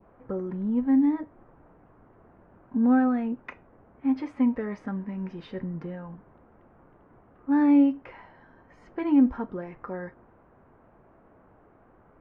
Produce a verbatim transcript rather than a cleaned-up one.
believe in it. More like, I just think there are some things you shouldn't do. Like spitting in public or